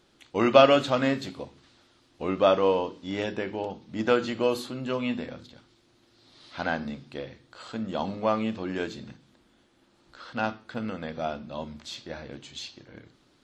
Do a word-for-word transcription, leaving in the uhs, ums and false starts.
올바로 전해지고 올바로 이해되고 믿어지고 순종이 되어져 하나님께 큰 영광이 돌려지는 크나큰 은혜가 넘치게 하여 주시기를